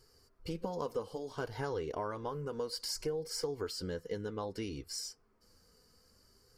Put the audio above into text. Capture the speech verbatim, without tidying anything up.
People of the Hulhud Heli are among the most skilled silversmith in the Maldives.